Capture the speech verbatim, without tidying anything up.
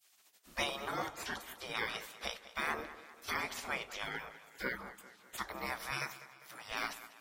Aelod Trusturiaeth Peipan, Traed Swedion, Ffrwd, Tagnefedd, Fwyas,